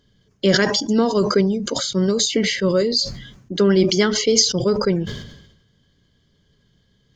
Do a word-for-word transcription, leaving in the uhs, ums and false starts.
est rapidement reconnue pour son eau sulfureuse, dont les bienfaits sont reconnus.